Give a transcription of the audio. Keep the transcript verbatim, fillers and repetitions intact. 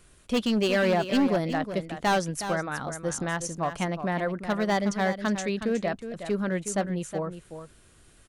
Taking the area of England at fifty thousand square miles, this massive volcanic matter would cover that entire country to a depth of two hundred seventy-four